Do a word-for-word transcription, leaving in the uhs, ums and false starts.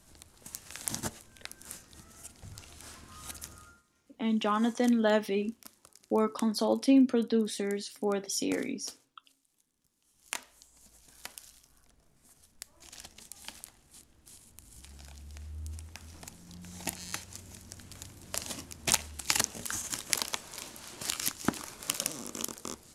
and Jonathan Levy were consulting producers for the series.